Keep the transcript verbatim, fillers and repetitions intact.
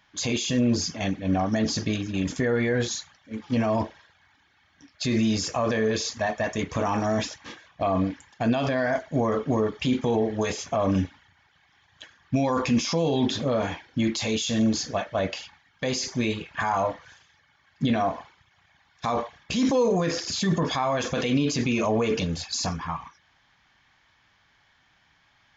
mutations and, and are meant to be the inferiors, you know, to these others that, that they put on Earth. Um, another were, were people with um, more controlled uh, mutations, like, like basically how, you know, how people with superpowers, but they need to be awakened somehow.